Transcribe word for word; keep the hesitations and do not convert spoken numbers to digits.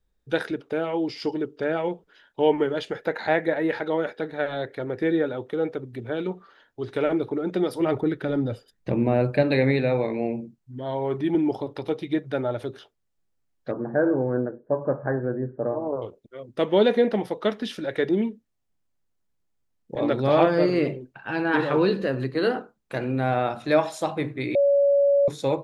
الدخل بتاعه والشغل بتاعه. هو ما يبقاش محتاج حاجه، اي حاجه هو يحتاجها كماتيريال او كده انت بتجيبها له، والكلام ده كله انت المسؤول عن كل الكلام ده. طب ما الكلام ده جميل أوي عموما. ما هو دي من مخططاتي جدا على فكره. طب ما حلو إنك تفكر في حاجة زي دي الصراحة. اه. طب بقول لك إيه، انت ما فكرتش في الاكاديمي انك والله تحضر أنا كتير او كده؟ حاولت قبل كده، كان في لي واحد صاحبي في